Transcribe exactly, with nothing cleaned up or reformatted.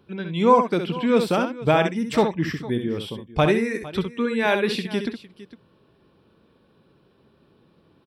New York'ta tutuyorsan vergi çok düşük veriyorsun. Parayı tuttuğun yerle şirketi